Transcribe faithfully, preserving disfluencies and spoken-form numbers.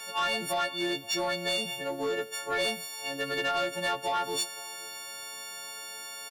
I invite you to join me in a word of prayer, and then we're going to open our Bibles